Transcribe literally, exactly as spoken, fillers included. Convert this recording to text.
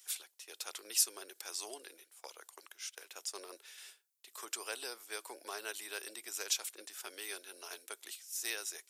reflektiert hat und nicht so meine Person in den Vordergrund gestellt hat, sondern die kulturelle Wirkung meiner Lieder in die Gesellschaft, in die Familien hinein wirklich sehr, sehr